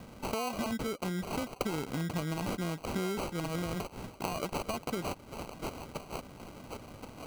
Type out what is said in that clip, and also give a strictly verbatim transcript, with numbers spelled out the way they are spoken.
four hundred fifty international cruise liners are expected